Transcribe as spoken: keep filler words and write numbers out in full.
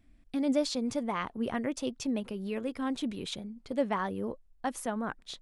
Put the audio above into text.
In addition to that, we undertake to make a yearly contribution to the value of so much.